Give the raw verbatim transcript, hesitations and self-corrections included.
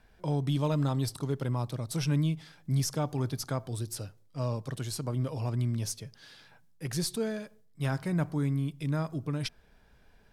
O bývalém náměstkovi primátora, což není nízká politická pozice, protože se bavíme o hlavním městě. Existuje nějaké napojení i na úplné